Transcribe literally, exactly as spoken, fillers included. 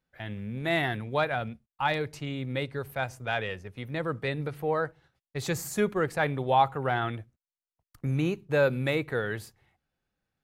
And man, what an I O T Maker Fest that is. If you've never been before, it's just super exciting to walk around, meet the makers,